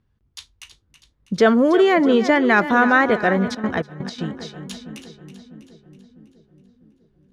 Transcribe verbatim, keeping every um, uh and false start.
Jamhuriyar Nijar na fama da ƙarancin abinci.